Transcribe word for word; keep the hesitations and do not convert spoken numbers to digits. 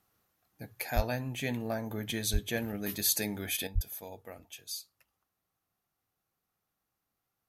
The Kalenjin languages are generally distinguished into four branches.